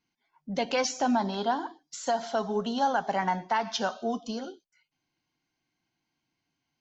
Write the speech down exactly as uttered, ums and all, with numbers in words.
D'aquesta manera s'afavoria l'aprenentatge útil